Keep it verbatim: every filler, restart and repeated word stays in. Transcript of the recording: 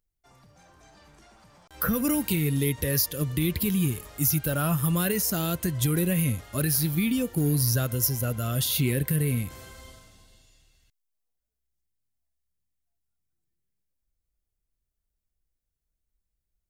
खबरों के latest update के लिए इसी तरह हमारे साथ जुड़े रहें और इस वीडियो को ज्यादा से ज्यादा शेयर करें।